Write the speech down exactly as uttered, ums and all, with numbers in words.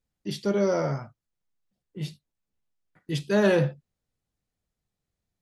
História. his- his- É,